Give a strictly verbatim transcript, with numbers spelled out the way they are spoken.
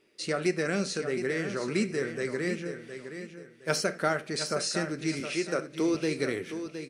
Se a liderança da igreja, o líder da igreja, essa carta está sendo dirigida a toda a igreja.